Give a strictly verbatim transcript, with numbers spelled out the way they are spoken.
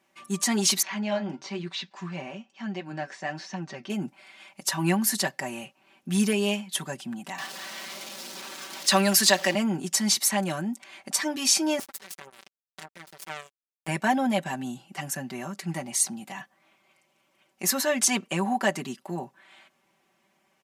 이천이십사 년 제육십구 회 현대문학상 수상작인 정영수 작가의 미래의 조각입니다. 정영수 작가는 이천십사 년 창비 신인 레바논의 밤이 당선되어 등단했습니다. 소설집 애호가들이 있고